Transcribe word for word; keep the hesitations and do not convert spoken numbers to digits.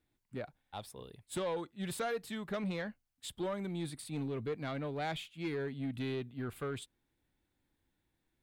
Yeah. Absolutely. So you decided to come here, exploring the music scene a little bit. Now, I know last year you did your first